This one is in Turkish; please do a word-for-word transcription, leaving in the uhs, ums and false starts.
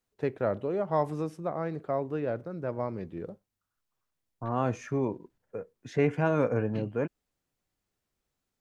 tekrar doğuyor. Hafızası da aynı kaldığı yerden devam ediyor. Aa şu e, şey falan öğreniyordu öyle.